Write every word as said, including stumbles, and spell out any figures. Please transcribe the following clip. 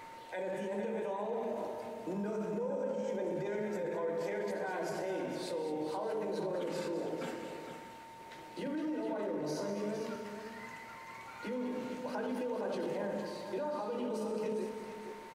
And at the end of it all, no, nobody even dared to or cared to ask, hey, so how are things going in school? Do you really know why you're Muslim even? Do you, how do you feel about your parents? You know how many Muslim kids